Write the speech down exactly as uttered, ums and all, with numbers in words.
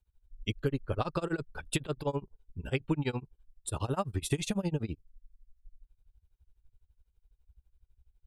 ఇక్కడి కళాకారుల ఖచ్చితత్వం, నైపుణ్యం చాలా విశేషమైనవి.